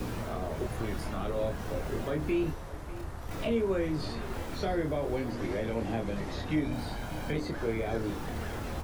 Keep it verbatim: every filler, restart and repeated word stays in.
Uh, hopefully it's not off, but it might be. Anyways, sorry about Wednesday. I don't have an excuse. Basically, I was